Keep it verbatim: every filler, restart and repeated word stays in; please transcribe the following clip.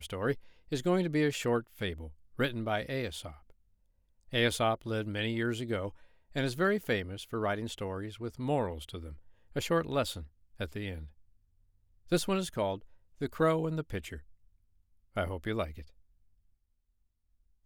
story is going to be a short fable written by Aesop. Aesop lived many years ago and is very famous for writing stories with morals to them, a short lesson at the end. This one is called The Crow and the Pitcher. I hope you like it.